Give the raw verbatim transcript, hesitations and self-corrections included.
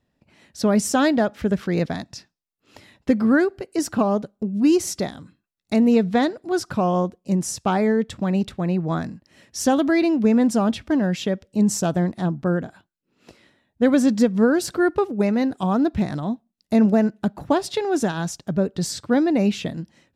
So I signed up for the free event. The group is called WeStem, and the event was called Inspire twenty twenty-one, celebrating women's entrepreneurship in Southern Alberta. There was a diverse group of women on the panel, and when a question was asked about discrimination